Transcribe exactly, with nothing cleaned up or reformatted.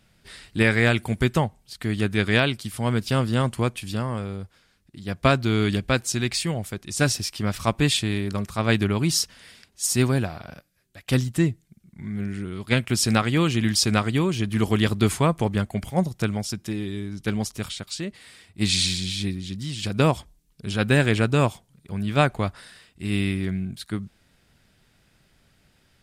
Les réals compétents, parce qu'il y a des réals qui font ah mais tiens viens toi tu viens. Euh, il y a pas de il y a pas de sélection en fait. Et ça c'est ce qui m'a frappé chez dans le travail de Loris, c'est ouais la la qualité. Je, rien que le scénario, j'ai lu le scénario, j'ai dû le relire deux fois pour bien comprendre tellement c'était tellement c'était recherché et j'ai j'ai dit j'adore, j'adhère et j'adore. On y va quoi. Et parce que